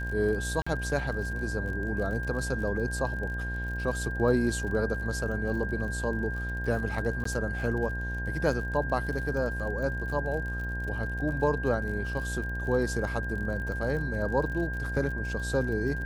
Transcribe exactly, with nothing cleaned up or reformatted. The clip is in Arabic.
آه، الصاحب ساحب يا زميلي زي ما بيقولوا. يعني انت مثلا لو لقيت صاحبك شخص كويس وبياخدك مثلا يلا بينا نصله، تعمل حاجات مثلا حلوة، اكيد هتتطبع كده كده في اوقات بطبعه، وهتكون برضو يعني شخص كويس الى حد ما، انت فاهم. هي برضو بتختلف من شخصية لايه